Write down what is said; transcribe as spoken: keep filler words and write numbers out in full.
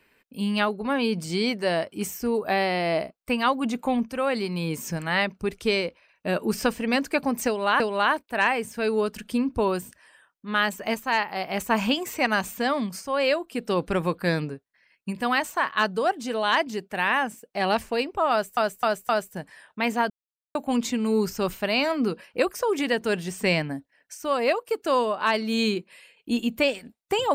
Em alguma medida, isso é, tem algo de controle nisso, né? Porque é, o sofrimento que aconteceu lá, lá atrás foi o outro que impôs. Mas essa, essa reencenação sou eu que estou provocando. Então, essa, a dor de lá de trás, ela foi imposta, posta, posta, mas a dor que eu continuo sofrendo, eu que sou o diretor de cena. Sou eu que estou ali e, e tem, tem